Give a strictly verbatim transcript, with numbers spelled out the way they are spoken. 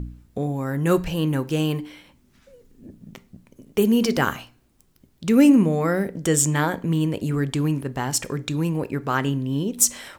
or no pain, no gain, they need to die. Doing more does not mean that you are doing the best or doing what your body needs